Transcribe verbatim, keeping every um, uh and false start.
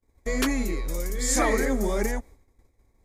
It is. So then what it